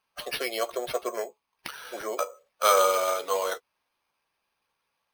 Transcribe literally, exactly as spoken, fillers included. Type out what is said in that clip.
Něco jiného k tomu Saturnu? Můžu? Uh, no, jak